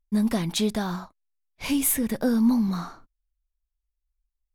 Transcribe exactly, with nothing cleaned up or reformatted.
能感知到黑色的噩梦吗？